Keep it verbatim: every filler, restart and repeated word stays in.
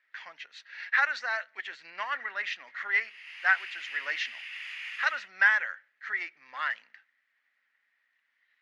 conscious? How does that which is non-relational create that which is relational? How does matter create mind?